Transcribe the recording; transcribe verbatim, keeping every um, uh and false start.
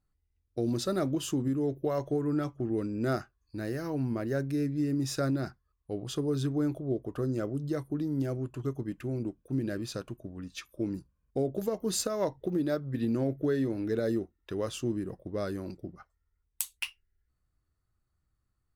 Omusana gusuubirwa okwaka olunaku lwonna naye awo mu malya g'ebyemisana obusobozi bw'enkuba okutonnya bujja kulinnya butuuke ku bitundu kkumi na bisatu ku buli kikumi. Okuva ku ssaawa kkumi na bbiri n'okweyongerayo tewasuubirwa kubaayo nkuba.